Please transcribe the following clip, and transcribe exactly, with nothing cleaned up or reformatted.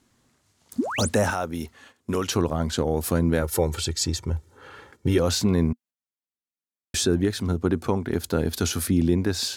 Og der har vi nul tolerance over for enhver form for sexisme. Vi er også sådan en virksomhed på det punkt efter, efter Sofie Lindes